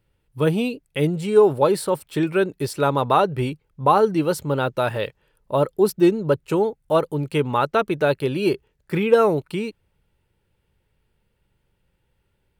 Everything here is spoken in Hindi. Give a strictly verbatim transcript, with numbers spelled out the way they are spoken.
वहीं NGO voice of children Islamabad भी बाल दिवस मनाता है और उस दिन बच्चों और उनके माता पिता के लिए क्रीड़ाओं की